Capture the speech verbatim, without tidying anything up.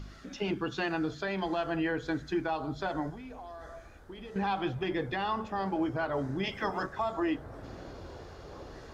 eighteen percent in the same eleven years since two thousand seven. We are, we didn't have as big a downturn, but we've had a weaker recovery